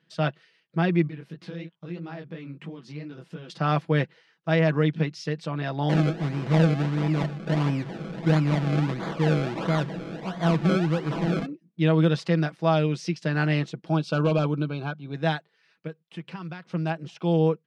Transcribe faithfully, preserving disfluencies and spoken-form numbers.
So maybe a bit of fatigue. I think it may have been towards the end of the first half where they had repeat sets on our line. And we had them end up going down the other end of the square. So I agree with what you're saying. You know, we've got to stem that flow. It was sixteen unanswered points, so Robbo wouldn't have been happy with that. But to come back from that and score